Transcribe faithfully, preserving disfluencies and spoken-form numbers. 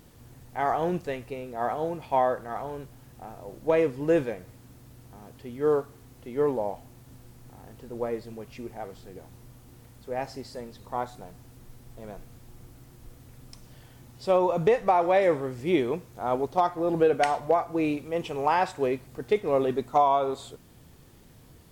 our own thinking, our own heart, and our own uh, way of living uh, to your to your law uh, and to the ways in which you would have us to go. So we ask these things in Christ's name. Amen. So a bit by way of review, uh, we'll talk a little bit about what we mentioned last week, particularly because